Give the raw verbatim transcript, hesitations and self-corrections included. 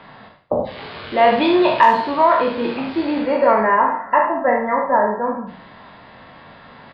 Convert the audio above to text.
La vigne a souvent été utilisée dans l'art, accompagnant par exemple